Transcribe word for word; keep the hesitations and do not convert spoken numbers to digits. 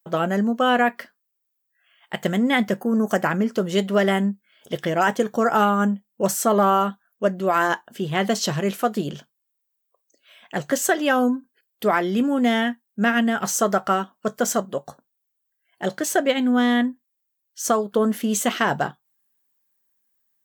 رمضان المبارك. أتمنى أن تكونوا قد عملتم جدولا لقراءة القرآن والصلاة والدعاء في هذا الشهر الفضيل. القصة اليوم تعلمنا معنى الصدقة والتصدق. القصة بعنوان صوت في سحابة.